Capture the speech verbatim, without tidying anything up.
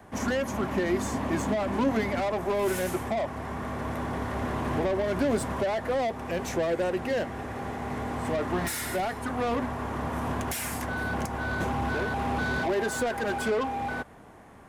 transfer case is not moving out of road and into pump. What I want to do is back up and try that again. So I bring it back to road. Okay. Wait a second or two.